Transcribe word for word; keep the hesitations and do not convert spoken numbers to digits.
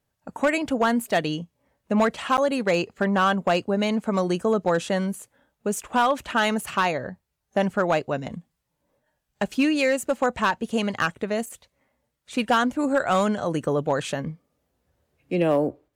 According to one study, the mortality rate for non-white women from illegal abortions was twelve times higher than for white women. A few years before Pat became an activist, she'd gone through her own illegal abortion. You know,